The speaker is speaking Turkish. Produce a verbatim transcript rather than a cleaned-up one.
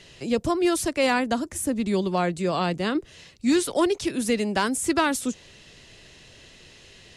Yapamıyorsak eğer daha kısa bir yolu var diyor Adem. yüz on iki üzerinden siber suç